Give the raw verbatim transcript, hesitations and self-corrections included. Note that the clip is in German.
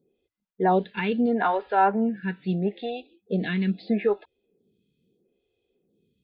Laut eigenen Aussagen hat sie Mickey in einem Psycho